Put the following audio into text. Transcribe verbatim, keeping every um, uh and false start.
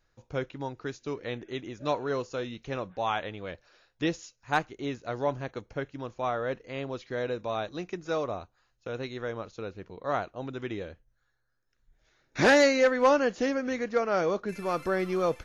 Pokemon Crystal, and it is not real, so you cannot buy it anywhere. This hack is a ROM hack of Pokemon Fire Red and was created by Link and Zelda. So thank you very much to those people. Alright, on with the video. Hey everyone, it's Team Amiga Jono. Welcome to my brand new L P